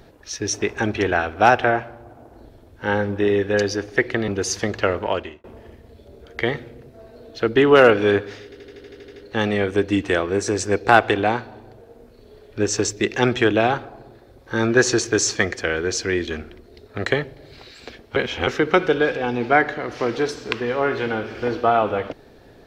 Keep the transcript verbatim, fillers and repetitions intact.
This is the ampulla vater, and the, there is a thickening in the sphincter of Oddi. Okay? So beware of the any of the detail. This is the papilla, this is the ampulla, and this is the sphincter, this region. Okay? If we put the yani back for just the origin of this bile duct,